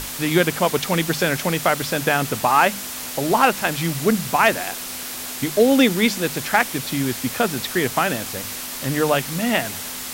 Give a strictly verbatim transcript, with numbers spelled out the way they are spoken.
that you had to come up with twenty percent or twenty-five percent down to buy, a lot of times you wouldn't buy that. The only reason it's attractive to you is because it's creative financing. And you're like, man,